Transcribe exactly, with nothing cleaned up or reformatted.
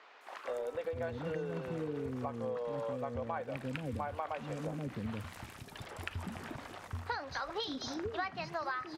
呃，那个应该是那个那个卖的，卖卖卖钱的，卖钱的。哼，搞个屁！你把钱走吧。